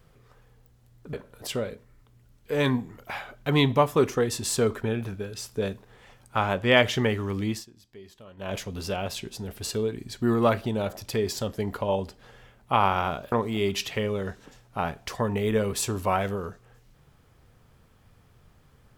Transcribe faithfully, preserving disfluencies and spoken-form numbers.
That's right. And I mean, Buffalo Trace is so committed to this that uh, they actually make releases based on natural disasters in their facilities. We were lucky enough to taste something called uh, Colonel E H Taylor uh, Tornado Survivor.